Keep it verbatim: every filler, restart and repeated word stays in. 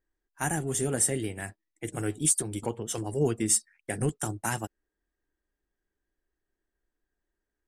Ärevus ei ole selline, et ma nüüd istungi kodus oma voodis ja nutan päeva